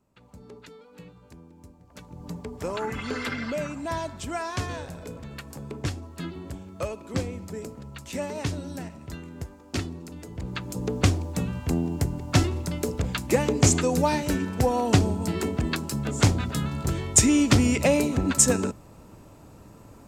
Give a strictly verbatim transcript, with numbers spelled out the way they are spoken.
Though you may not drive a great big Cadillac, against the white walls, T V antenna.